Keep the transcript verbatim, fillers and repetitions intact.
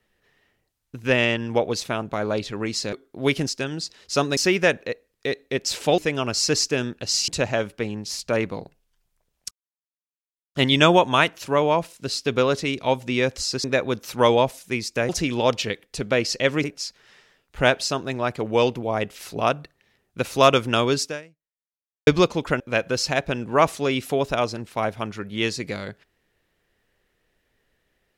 than what was found by later research. Weakened systems, something, see that it, it, it's faulting on a system assumed to have been stable. And you know what might throw off the stability of the Earth system that would throw off these days? Faulty logic to base everything, perhaps something like a worldwide flood, the flood of Noah's day. Biblical that this happened roughly four thousand five hundred years ago.